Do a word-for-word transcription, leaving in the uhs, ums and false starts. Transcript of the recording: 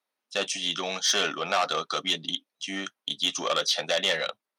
在剧集中是伦纳德隔壁的邻居以及主要的潜在恋人。